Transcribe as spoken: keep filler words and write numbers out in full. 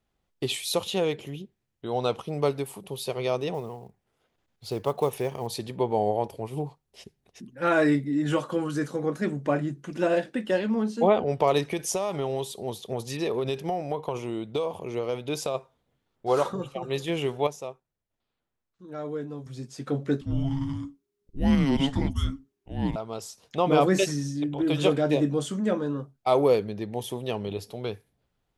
Et je suis sorti avec lui. Et on a pris une balle de foot, on s'est regardé, on, a- on savait pas quoi faire. Et on s'est dit, bon, bah, on rentre, on joue. Ah, et, et genre, quand vous vous êtes rencontrés, vous parliez de Poudlard R P carrément aussi? Ouais, on parlait que de ça, mais on, s- on s- on se disait, honnêtement, moi, quand je dors, je rêve de ça. Ou alors, quand je ferme les yeux, je vois ça. Ah ouais, non, vous étiez complètement. Oui, on est compris. Oui. La masse. Non, Mais mais en vrai, après, c'est c'est- pour te vous en dire que gardez des c'était. bons souvenirs maintenant. Ah ouais, mais des bons souvenirs, mais laisse tomber.